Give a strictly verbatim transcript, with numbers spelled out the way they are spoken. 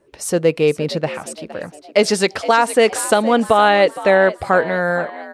so they gave me to the housekeeper. It's just a classic, someone bought their partner